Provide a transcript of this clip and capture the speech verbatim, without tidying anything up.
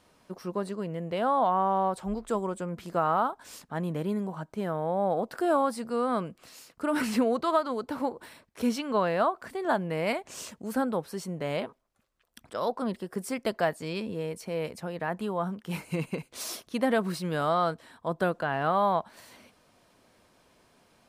굵어지고 있는데요. 아, 전국적으로 좀 비가 많이 내리는 것 같아요. 어떡해요, 지금. 그러면 지금 오도 가도 못하고 계신 거예요? 큰일 났네. 우산도 없으신데. 조금 이렇게 그칠 때까지, 예, 제, 저희 라디오와 함께 기다려보시면 어떨까요?